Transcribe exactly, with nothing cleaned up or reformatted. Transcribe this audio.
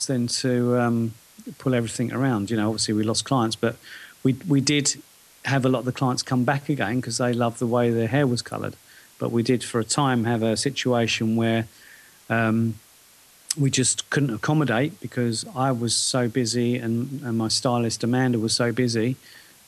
then to um, pull everything around. You know, obviously we lost clients, but we we did have a lot of the clients come back again because they loved the way their hair was coloured. But we did for a time have a situation where um, we just couldn't accommodate because I was so busy and, and my stylist Amanda was so busy